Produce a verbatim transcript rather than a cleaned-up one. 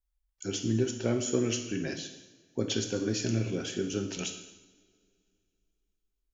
Els millors trams són els primers, quan s'estableixen les relacions entre els